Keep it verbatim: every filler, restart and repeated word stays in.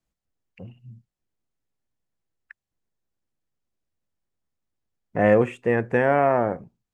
É, hoje tem até a